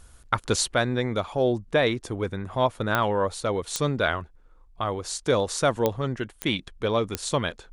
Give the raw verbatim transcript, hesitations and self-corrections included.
After spending the whole day to within half an hour or so of sundown, I was still several hundred feet below the summit.